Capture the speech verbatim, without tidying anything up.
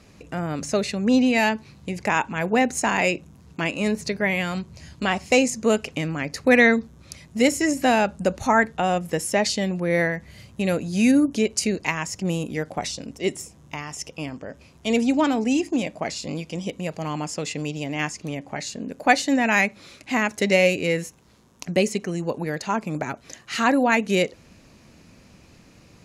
um, social media. You've got my website, my Instagram, my Facebook, and my Twitter. This is the, the part of the session where, you know, you get to ask me your questions. It's Ask Amber. And if you want to leave me a question, you can hit me up on all my social media and ask me a question. The question that I have today is basically what we are talking about. How do I get